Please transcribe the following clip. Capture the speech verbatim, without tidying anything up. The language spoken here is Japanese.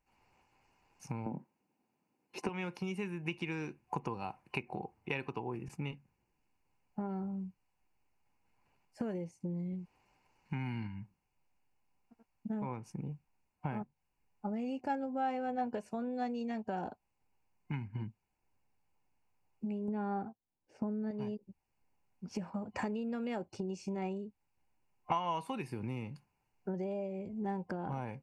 その人目を気にせずできることが結構やること多いですね。ああ、そうですね。うん。なんそうですね。はい。あアメリカの場合はなんかそんなになんかうんみんなそんなうん。はい。に自分他人の目を気にしないああ、そうですよね。ので、なんかはい。